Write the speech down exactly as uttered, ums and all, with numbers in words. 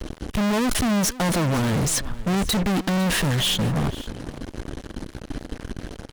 To know things otherwise were to be unfashionable.